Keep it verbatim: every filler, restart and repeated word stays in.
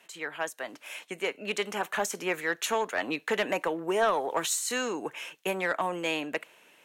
to your husband. You, you didn't have custody of your children. You couldn't make a will or sue in your own name. But